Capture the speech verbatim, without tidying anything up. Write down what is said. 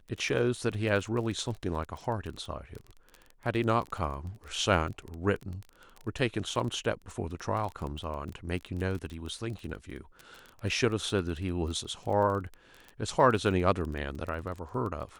It shows that he has really something like a heart inside him. Had he not come, or sent, or written, or taken some step before the trial comes on to make you know that he was thinking of you, I should have said that he was as hard, as hard as any other man that I've ever heard of.